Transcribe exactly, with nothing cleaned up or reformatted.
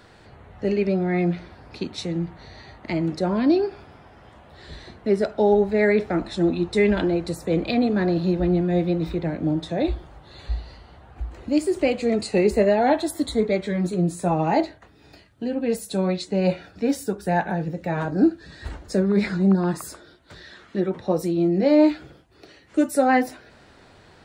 the living room, kitchen and dining. These are all very functional. You do not need to spend any money here when you move in if you don't want to. This is bedroom two, so there are just the two bedrooms inside. A little bit of storage there. This looks out over the garden. It's a really nice little posse in there. Good size